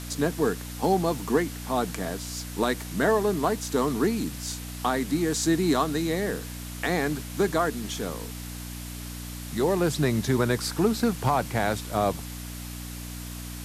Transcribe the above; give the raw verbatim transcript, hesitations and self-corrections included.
Network, home of great podcasts like Marilyn Lightstone Reads, Idea City on the Air, and The Garden Show. You're listening to an exclusive podcast of